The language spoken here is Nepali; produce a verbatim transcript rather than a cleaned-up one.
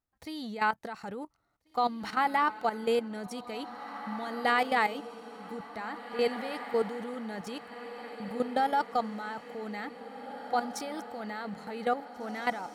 यात्रीयात्राहरू कम्भालापल्ले नजिकै मल्ल्याय गुट्टा, रेलवे कोदुरूनजिक गुन्डलकम्मा कोना, पेन्चलकोना, भैरवकोना र